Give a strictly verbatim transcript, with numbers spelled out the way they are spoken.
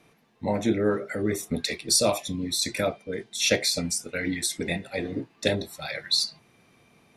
Modular arithmetic is often used to calculate checksums that are used within identifiers.